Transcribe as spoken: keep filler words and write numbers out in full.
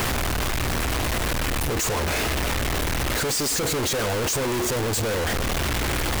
Which one? Chris's Cooking Channel. Which one do you think is better?